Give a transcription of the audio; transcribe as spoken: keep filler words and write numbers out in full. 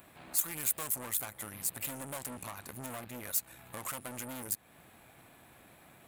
Swedish Bofors factories became the melting pot of new ideas, while Krupp engineers